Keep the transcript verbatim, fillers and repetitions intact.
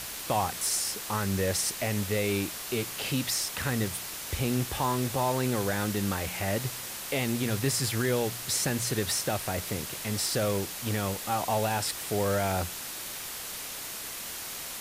thoughts on this, and they it keeps kind of ping-pong balling around in my head. And, you know, this is real sensitive stuff, I think. And so, you know, I'll, I'll ask for... Uh,